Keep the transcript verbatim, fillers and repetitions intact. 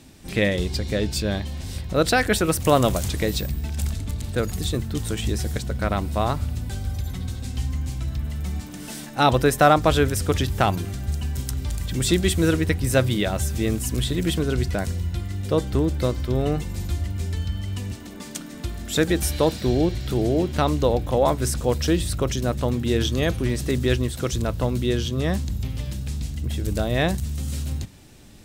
Okej, okay, czekajcie. No to trzeba jakoś to rozplanować, czekajcie. Teoretycznie tu coś jest, jakaś taka rampa. A, bo to jest ta rampa, żeby wyskoczyć tam. Czyli musielibyśmy zrobić taki zawijas, więc musielibyśmy zrobić tak. To tu, to tu. Przebiec to tu, tu, tam dookoła, wyskoczyć, wskoczyć na tą bieżnię, później z tej bieżni wskoczyć na tą bieżnię. Mi się wydaje.